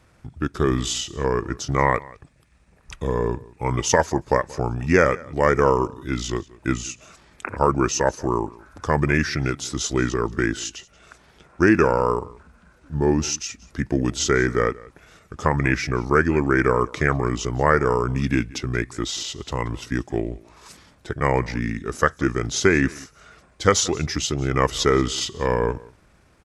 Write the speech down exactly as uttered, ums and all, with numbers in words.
because uh, it's not uh, on the software platform yet. LiDAR is a, is a hardware-software combination. It's this laser-based radar. Most people would say that a combination of regular radar, cameras, and LiDAR are needed to make this autonomous vehicle technology effective and safe. Tesla, interestingly enough, says uh,